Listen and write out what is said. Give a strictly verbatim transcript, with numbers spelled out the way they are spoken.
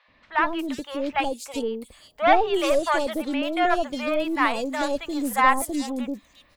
Plug into cage-like state. There he lay for the remainder of the very night, nursing his wrath and wounded